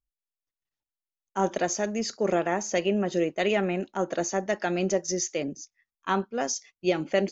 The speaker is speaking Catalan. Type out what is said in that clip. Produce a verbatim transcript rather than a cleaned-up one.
El traçat discorrerà seguint majoritàriament el traçat de camins existents, amples i amb ferms